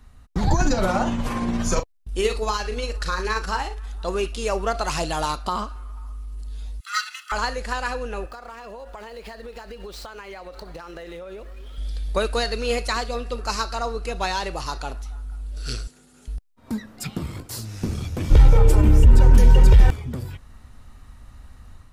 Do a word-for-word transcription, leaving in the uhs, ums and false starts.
जरा एक आदमी खाना खाए तो वो की औरत रहा लड़ाका, पढ़ा लिखा रहा वो नौकर रहा हो, पढ़ा लिखा आदमी का आदमी गुस्सा नहीं आवत, खूब ध्यान दे ले हो यो। कोई कोई आदमी है चाहे जो हम तुम कहा करो वो के बयार बहा करते।